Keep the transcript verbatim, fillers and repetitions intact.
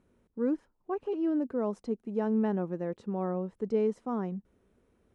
Ruth, why can't you and the girls take the young men over there tomorrow if the day is fine?